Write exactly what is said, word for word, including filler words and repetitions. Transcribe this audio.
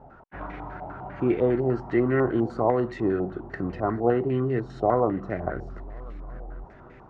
He ate his dinner in solitude, contemplating his solemn task.